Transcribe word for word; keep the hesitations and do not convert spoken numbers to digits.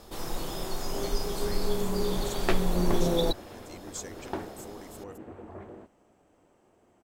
At the intersection of forty-fourth